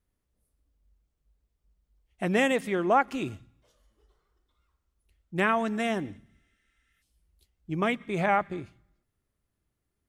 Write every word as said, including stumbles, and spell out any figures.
And then if you're lucky, now and then, you might be happy